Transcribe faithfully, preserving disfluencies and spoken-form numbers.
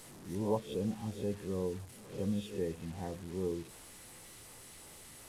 You watch them as they grow, demonstrating how to rule.